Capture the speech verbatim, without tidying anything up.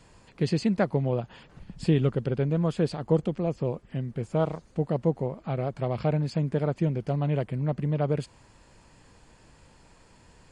que se sienta cómoda. Sí, lo que pretendemos es a corto plazo empezar poco a poco a trabajar en esa integración de tal manera que en una primera versión